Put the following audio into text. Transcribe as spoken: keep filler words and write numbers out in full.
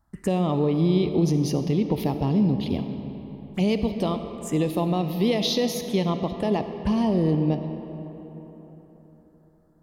à envoyer aux émissions de télé pour faire parler de nos clients. Et pourtant, c'est le format V H S qui remporta la palme